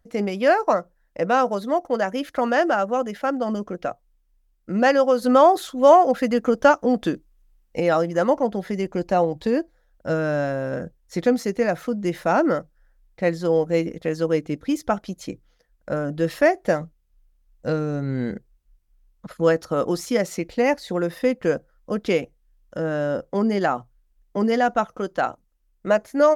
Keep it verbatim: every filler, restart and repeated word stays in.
était meilleure, eh ben, heureusement qu'on arrive quand même à avoir des femmes dans nos quotas. Malheureusement, souvent, on fait des quotas honteux. Et alors, évidemment, quand on fait des quotas honteux, euh, c'est comme si c'était la faute des femmes qu'elles auraient, qu'elles auraient été prises par pitié. Euh, de fait, il euh, faut être aussi assez clair sur le fait que, OK, euh, on est là. On est là par quota. Maintenant,